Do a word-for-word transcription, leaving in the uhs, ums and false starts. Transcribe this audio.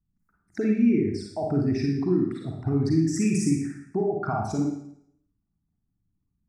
For years, opposition groups opposing Sisi broadcast on